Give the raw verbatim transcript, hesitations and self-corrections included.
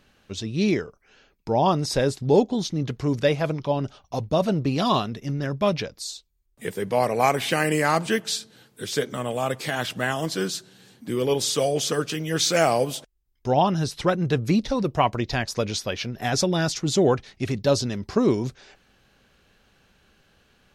a year. Braun says locals need to prove they haven't gone above and beyond in their budgets. If they bought a lot of shiny objects, they're sitting on a lot of cash balances. Do a little soul-searching yourselves. Braun has threatened to veto the property tax legislation as a last resort if it doesn't improve.